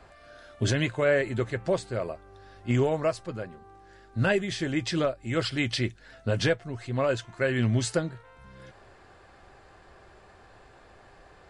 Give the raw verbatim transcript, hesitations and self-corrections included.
U zemlji koja je i dok je postojala i u ovom raspadanju najviše ličila i još liči na džepnu himalajsku kraljevinu Mustang,